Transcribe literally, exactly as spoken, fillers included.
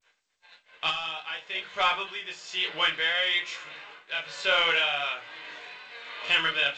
Uh, I think probably the se when Barry episode. Uh, can't remember the episode.